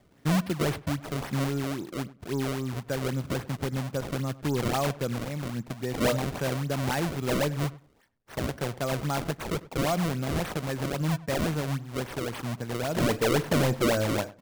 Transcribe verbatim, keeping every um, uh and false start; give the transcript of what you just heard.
junto das pizzas, assim, os italianos gostam de fermentação natural também, mano, que deixa a massa ainda mais leve. Sabe aquelas massas que você come, nossa, mas ela não pesa um dos assim, tá ligado? É interessante, né?